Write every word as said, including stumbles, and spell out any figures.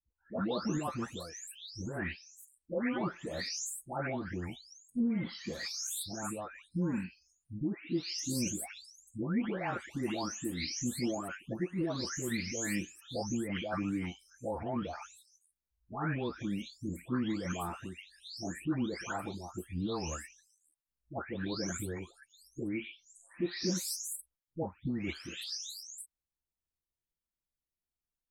What do you want to say? Right. Everyone said, I want to do, he said. And I'm like, hmm, this is India. When you get out of tier one cities, people want to, if you want Mercedes-Benz or B M W or Honda, I'm working in three-wheeler market and two-wheeler cargo market lowering. That's what we're going to build. A system of dealerships.